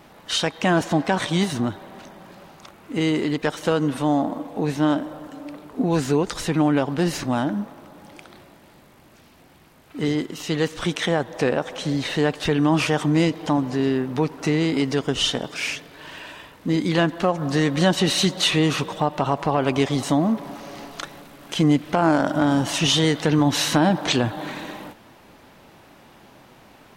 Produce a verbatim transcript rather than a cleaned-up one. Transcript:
Chacun a son charisme et les personnes vont aux uns ou aux autres selon leurs besoins. Et c'est l'esprit créateur qui fait actuellement germer tant de beauté et de recherche. Mais il importe de bien se situer, je crois, par rapport à la guérison, qui n'est pas un sujet tellement simple.